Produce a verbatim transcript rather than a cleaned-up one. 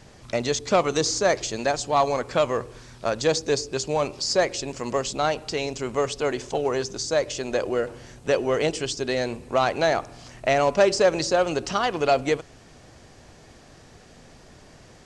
and just cover this section. That's why I want to cover uh, just this, this one section from verse nineteen through verse thirty-four is the section that we're, that we're interested in right now. And on page seventy-seven, the title that I've given